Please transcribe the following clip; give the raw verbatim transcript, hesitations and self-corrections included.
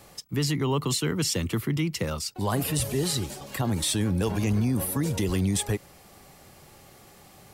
Visit your local service center for details. Life is busy. Coming soon, there'll be a new free daily newspaper.